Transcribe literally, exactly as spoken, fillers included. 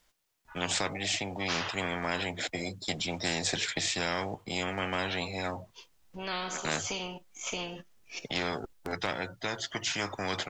Não sabe distinguir entre uma imagem fake de inteligência artificial e uma imagem real. Nossa, né? sim, sim. E eu, eu, eu até discutia com outro